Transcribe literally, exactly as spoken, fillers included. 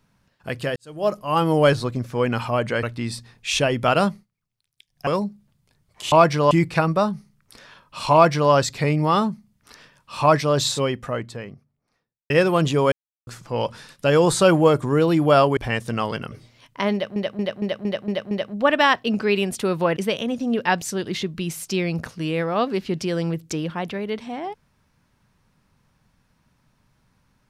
Okay, so what I'm always looking for in a hydrated product is shea butter, oil, hydrolyzed cucumber, hydrolyzed quinoa, hydrolyzed soy protein. They're the ones you always look for. They also work really well with panthenol in them. And what about ingredients to avoid? Is there anything you absolutely should be steering clear of if you're dealing with dehydrated hair?